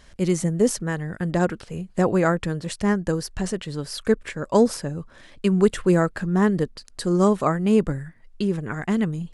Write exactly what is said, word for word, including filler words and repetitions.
It is in this manner, undoubtedly, that we are to understand those passages of Scripture also in which we are commanded to love our neighbor, even our enemy.